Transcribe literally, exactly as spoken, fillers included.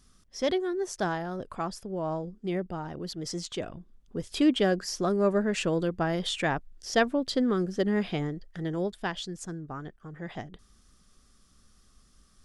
Sitting on the stile that crossed the wall nearby was Missus Joe, with two jugs slung over her shoulder by a strap, several tin mugs in her hand, and an old-fashioned sunbonnet on her head.